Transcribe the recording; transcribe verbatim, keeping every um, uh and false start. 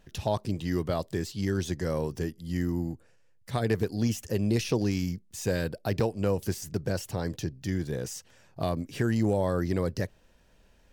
talking to you about this years ago that you kind of at least initially said, I don't know if this is the best time to do this. Um, here you are, you know, a decade